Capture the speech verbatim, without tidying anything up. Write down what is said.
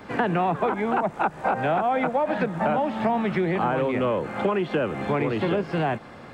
No, you... No, you... What was the most homers you hit in one year? I don't know. twenty-seven. twenty-seven. Listen to that.